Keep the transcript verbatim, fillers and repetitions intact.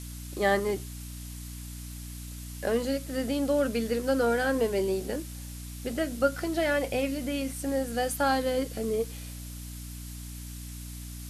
Yani öncelikle dediğin doğru, bildirimden öğrenmemeliydin. Bir de bakınca yani evli değilsiniz vesaire, hani